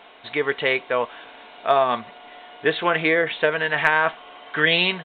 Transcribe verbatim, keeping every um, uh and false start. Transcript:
give or take though. Um, this one here, seven and a half, green.